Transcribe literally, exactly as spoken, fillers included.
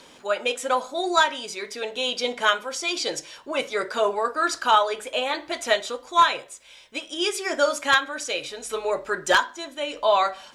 Well, it makes it a whole lot easier to engage in conversations with your coworkers, colleagues, and potential clients. The easier those conversations, the more productive they are,